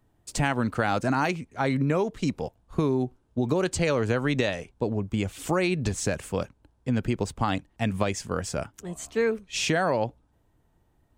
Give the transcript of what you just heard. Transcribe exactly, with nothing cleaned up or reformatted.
tavern crowds. And I, I know people who will go to Taylor's every day, but would be afraid to set foot in the People's Pint and vice versa. It's true. Cheryl